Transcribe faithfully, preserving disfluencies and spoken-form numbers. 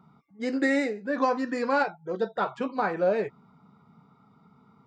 ยินดีด้วยความยินดีมากเดี๋ยวจะตัดชุดใหม่เลย